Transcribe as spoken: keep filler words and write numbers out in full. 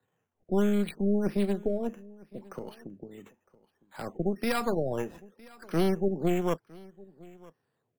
Would he was God? Of course he would. How could it be otherwise? Scrooge and Dreamer.